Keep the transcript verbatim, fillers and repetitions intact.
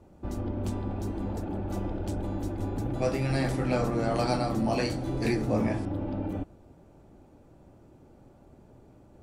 பார்த்தீங்கன்னா என் ஃப்ரெண்டில் ஒரு அழகான ஒரு மலை தெரியுது பாருங்க.